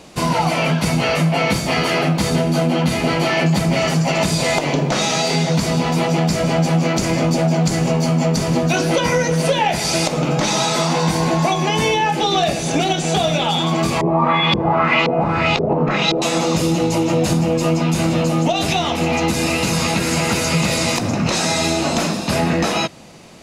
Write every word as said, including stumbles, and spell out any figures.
The third and six from Minneapolis, Minnesota. Welcome.